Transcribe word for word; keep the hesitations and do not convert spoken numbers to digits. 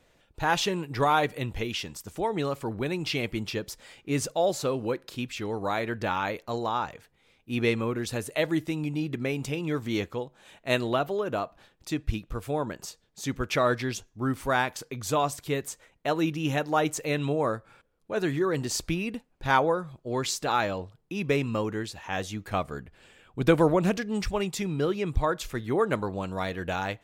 Passion, drive, and patience. The formula for winning championships is also what keeps your ride or die alive. eBay Motors has everything you need to maintain your vehicle and level it up to peak performance. Superchargers, roof racks, exhaust kits, L E D headlights, and more. Whether you're into speed, power, or style, eBay Motors has you covered. With over one hundred twenty-two million parts for your number one ride or die,